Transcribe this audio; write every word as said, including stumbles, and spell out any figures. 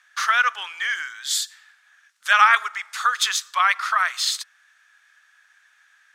credible news that I would be purchased by Christ.